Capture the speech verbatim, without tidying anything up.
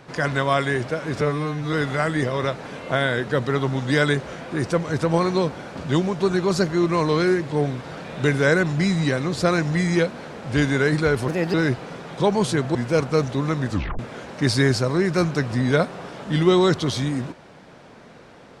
Carnavales, está, está hablando de rallies ahora, eh, campeonatos mundiales. Estamos, estamos hablando de un montón de cosas que uno lo ve con verdadera envidia, ¿no? Sana envidia desde la isla de Fortaleza. ¿Cómo se puede evitar tanto un ámbito que se desarrolle tanta actividad y luego esto sí?